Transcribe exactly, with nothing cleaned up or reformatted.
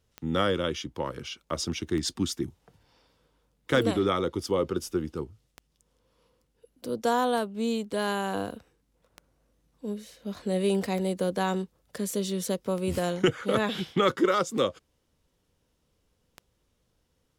Najrajši poješ. A sem še kaj izpustil? Kaj bi ne. dodala kot svojo predstavitev? Dodala bi, da... Oh, ne vem, kaj naj dodam, ker ste že vse povedali. Ja. No, krasno.